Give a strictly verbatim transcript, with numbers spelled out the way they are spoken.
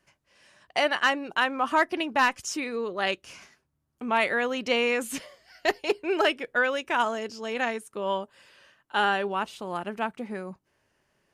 and I'm I'm hearkening back to like my early days in like early college, late high school. Uh, I watched a lot of Doctor Who.